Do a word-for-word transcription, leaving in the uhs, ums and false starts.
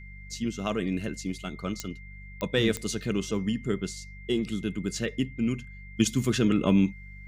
time, så har du en en halv times lang content. Og bagefter så kan du så repurpose enkelte, du kan tage et minut. Hvis du for eksempel om